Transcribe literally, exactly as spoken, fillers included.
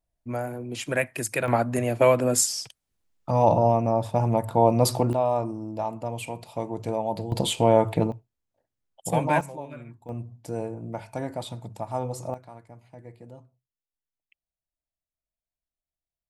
ما مش مركز كده مع الدنيا، فهو ده بس. اه اه انا فاهمك. هو الناس كلها اللي عندها مشروع تخرج وتبقى مضغوطة شوية وكده. خصوصا وانا بقى الموضوع اصلا ده. كنت محتاجك عشان كنت حابب اسألك على كام حاجة كده.